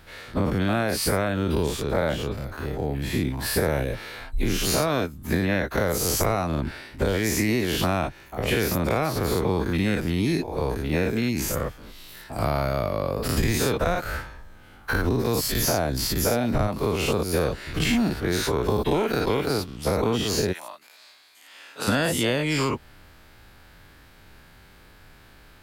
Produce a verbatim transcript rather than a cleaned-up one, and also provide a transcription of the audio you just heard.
напоминает тираниду раньше, в сериале. И что для меня кажется странным, даже если едешь на общественном транспорте, нет министров, ты все так, как будто специально, специально там было что-то сделать. Почему это происходит? Вот только, только закончился ремонт. Знаете, я вижу